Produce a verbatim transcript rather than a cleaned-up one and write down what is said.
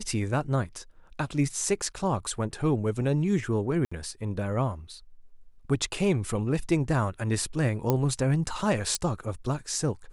That night, at least six clerks went home with an unusual weariness in their arms, which came from lifting down and displaying almost their entire stock of black silk